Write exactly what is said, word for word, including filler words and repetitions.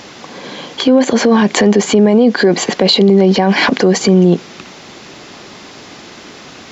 He was also heartened to see many groups, especially the young, help those in need.